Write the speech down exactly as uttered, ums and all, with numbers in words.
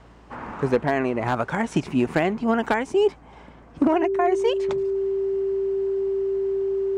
Because apparently they have a car seat for you, friend. You want a car seat? You want a car seat?